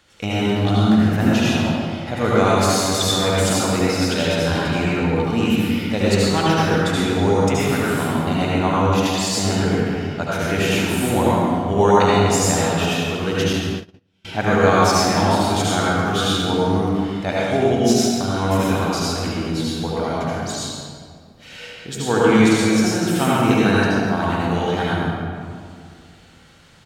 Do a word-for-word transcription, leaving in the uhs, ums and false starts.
and unconventional. Heterodox describes something such as an idea or belief that is contrary to or different from an acknowledged standard, a traditional form, or an established religion. Heterodox can also describe a person or group that holds unorthodox opinions or doctrines. Here's the word used in the sentence from the Atlantic Line and Old Hammer.